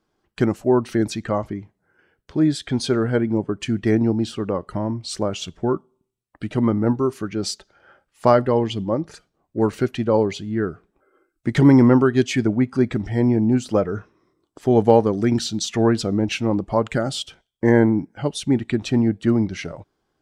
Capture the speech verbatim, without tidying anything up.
can afford fancy coffee, please consider heading over to danielmiessler.com slash support. Become a member for just five dollars a month or fifty dollars a year. Becoming a member gets you the weekly companion newsletter full of all the links and stories I mentioned on the podcast and helps me to continue doing the show.